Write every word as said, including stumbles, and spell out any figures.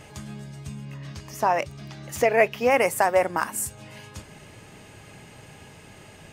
Tú sabes, se requiere saber más.